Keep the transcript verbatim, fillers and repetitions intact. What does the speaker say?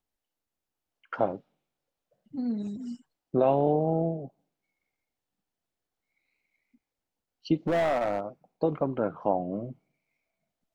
ครับอืมแล้วคิดว่าต้นกำเนิดของ